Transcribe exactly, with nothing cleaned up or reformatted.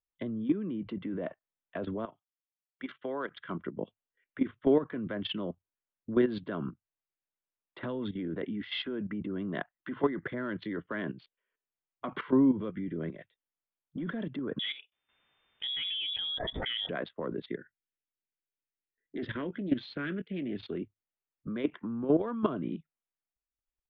And you need to do that as well before it's comfortable, before conventional wisdom tells you that you should be doing that, before your parents or your friends approve of you doing it. You got to do it. I apologize for this year is how can you simultaneously make more money